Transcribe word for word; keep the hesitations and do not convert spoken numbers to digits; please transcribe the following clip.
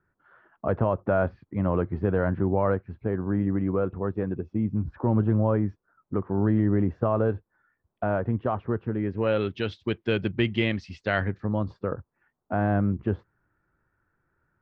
I thought that, you know, like you said there, Andrew Warwick has played really, really well towards the end of the season, scrummaging-wise, looked really, really solid. Uh, I think Josh Wycherley as well, just with the, the big games he started for Munster, um, just